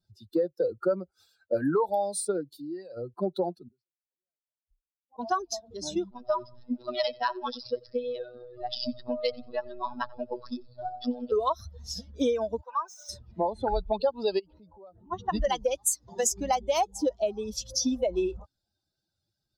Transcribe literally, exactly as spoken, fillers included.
étiquettes comme euh, Laurence qui est euh, contente. Contente, bien sûr, contente. Une première étape, moi je souhaiterais euh, la chute complète du gouvernement, Macron compris, tout le monde dehors, et on recommence. Bon, sur votre pancarte, vous avez écrit quoi ? Moi je parle de la dette, parce que la dette, elle est fictive, elle est...